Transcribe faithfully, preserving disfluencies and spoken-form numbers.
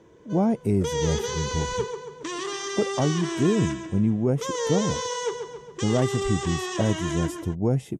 Why is worship important? What are you doing when you worship God? The writer of Hebrews urges us to worship